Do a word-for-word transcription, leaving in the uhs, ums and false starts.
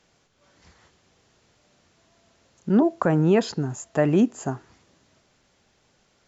ну конечно столица